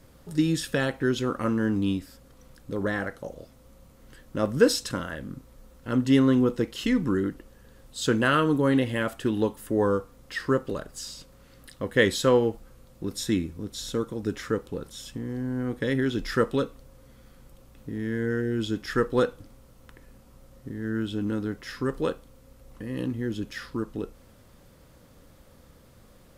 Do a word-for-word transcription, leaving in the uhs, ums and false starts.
These factors are underneath the radical. Now this time I'm dealing with the cube root, so now I'm going to have to look for triplets. Okay, so let's see, let's circle the triplets. Okay, here's a triplet. Here's a triplet. Here's another triplet. And here's a triplet.